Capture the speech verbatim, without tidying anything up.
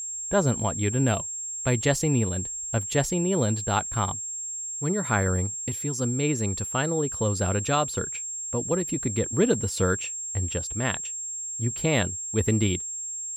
doesn't want you to know, by Jesse Kneeland of jesse kneeland dot com. When you're hiring, it feels amazing to finally close out a job search. But what if you could get rid of the search and just match? You can with Indeed.